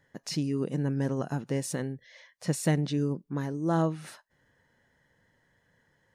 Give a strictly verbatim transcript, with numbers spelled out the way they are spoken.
to you in the middle of this and to send you my love